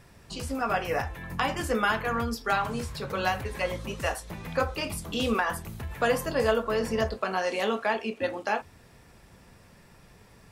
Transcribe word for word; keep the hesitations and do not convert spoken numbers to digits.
Muchísima variedad. Hay desde macarons, brownies, chocolates, galletitas, cupcakes y más. Para este regalo puedes ir a tu panadería local y preguntar